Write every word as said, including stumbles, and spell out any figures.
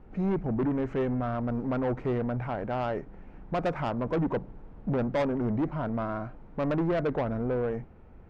พี่ผมไปดูในเฟรมมามันมันโอเคมันถ่ายได้มาตรฐานมันก็อยู่กับเหมือนตอนอื่นๆที่ผ่านมามันไม่ได้แย่ไปกว่านั้นเลย